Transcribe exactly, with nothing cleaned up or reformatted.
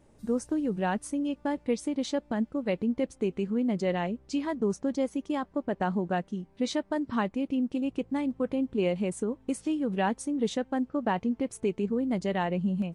दोस्तों, युवराज सिंह एक बार फिर से ऋषभ पंत को बैटिंग टिप्स देते हुए नजर आए। जी हां दोस्तों, जैसे कि आपको पता होगा कि ऋषभ पंत भारतीय टीम के लिए कितना इम्पोर्टेंट प्लेयर है, सो इसलिए युवराज सिंह ऋषभ पंत को बैटिंग टिप्स देते हुए नजर आ रहे हैं।